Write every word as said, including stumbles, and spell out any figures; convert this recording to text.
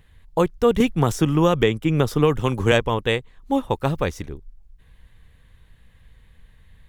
অত্যধিক মাচুল লোৱা বেংকিং মাচুলৰ ধন ঘূৰাই পাওঁতে মই সকাহ পাইছিলোঁ।